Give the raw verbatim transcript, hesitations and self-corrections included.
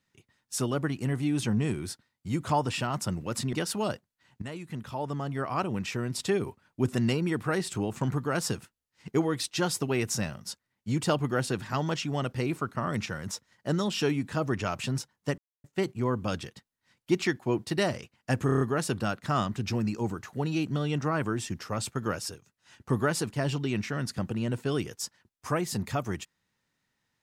Celebrity interviews or news, you call the shots on what's in your... Guess what? Now you can call them on your auto insurance too with the Name Your Price tool from Progressive. It works just the way it sounds. You tell Progressive how much you want to pay for car insurance, and they'll show you coverage options that fit your budget. Get your quote today at Progressive dot com to join the over twenty-eight million drivers who trust Progressive. Progressive Casualty Insurance Company and Affiliates. Price and coverage